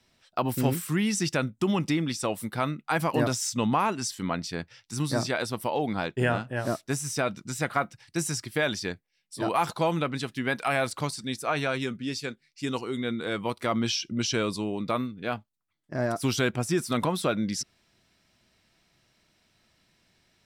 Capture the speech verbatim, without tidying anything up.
aber for mhm. free sich dann dumm und dämlich saufen kann, einfach, ja. und dass es normal ist für manche. Das muss man ja. sich ja erstmal vor Augen halten. Ja, ne? ja. Das ist ja, das ist ja gerade, das ist das Gefährliche. So, ja. ach komm, da bin ich auf dem Event, ah ja, das kostet nichts, ah ja, hier ein Bierchen, hier noch irgendein äh, Wodka-Mische oder so und dann, ja, ja, ja. so schnell passiert's und dann kommst du halt in dieses